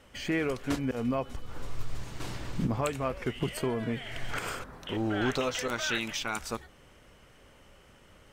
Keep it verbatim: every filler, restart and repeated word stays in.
Sérok minden nap. Na, hagymát kell pucolni. Ú, utolsó esélyünk, srácok.